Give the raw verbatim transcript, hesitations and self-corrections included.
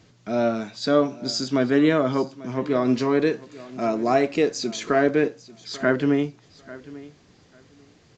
Uh, so this is my video. I hope I hope y'all enjoyed it. Uh, like it, subscribe it, subscribe to me.